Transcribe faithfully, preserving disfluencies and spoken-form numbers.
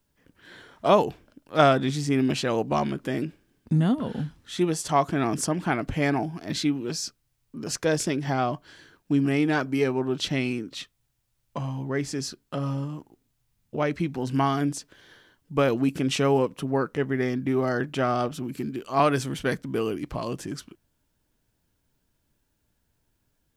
Oh, uh, did you see the Michelle Obama thing? No. She was talking on some kind of panel, and she was discussing how we may not be able to change oh, racist uh, white people's minds, but we can show up to work every day and do our jobs. We can do all this respectability politics.